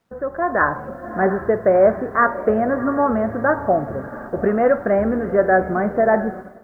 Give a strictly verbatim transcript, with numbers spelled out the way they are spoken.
o seu cadastro, mas o C P F apenas no momento da compra. O primeiro prêmio no Dia das Mães será de